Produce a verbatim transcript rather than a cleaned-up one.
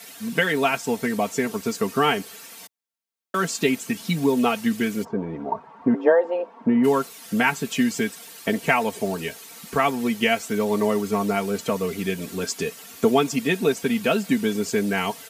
very last little thing about San Francisco crime. There are states that he will not do business in anymore. New Jersey, New York, Massachusetts, and California. Probably guessed that Illinois was on that list, although he didn't list it. The ones he did list that he does do business in now